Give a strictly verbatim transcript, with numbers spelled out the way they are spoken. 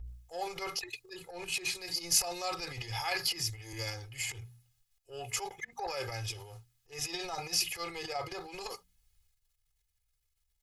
on dört yaşındaki, on üç yaşındaki insanlar da biliyor. Herkes biliyor yani düşün. O çok büyük olay bence bu. Ezel'in annesi Kör Melih abi de bunu